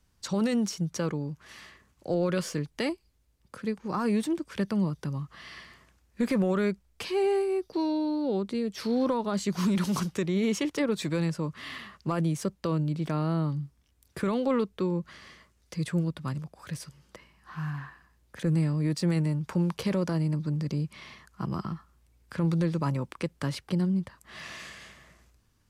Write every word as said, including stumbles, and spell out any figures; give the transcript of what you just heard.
저는 진짜로 어렸을 때, 그리고 아 요즘도 그랬던 것 같다. 막 이렇게 뭐를 캐고 어디 주우러 가시고 이런 것들이 실제로 주변에서 많이 있었던 일이라 그런 걸로 또 되게 좋은 것도 많이 먹고 그랬었는데, 아 그러네요. 요즘에는 봄 캐러 다니는 분들이 아마 그런 분들도 많이 없겠다 싶긴 합니다.